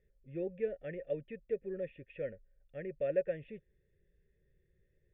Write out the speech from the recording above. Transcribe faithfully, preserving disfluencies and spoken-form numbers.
योग्य आणि औचित्यपूर्ण शिक्षण आणि पालकांशी